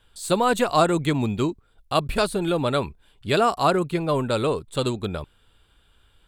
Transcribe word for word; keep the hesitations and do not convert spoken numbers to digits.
సమాజ ఆరోగ్యం ముందు అభ్యాసంలో మనం ఎలా ఆరోగ్యంగా ఉండాలో చదువుకున్నాం.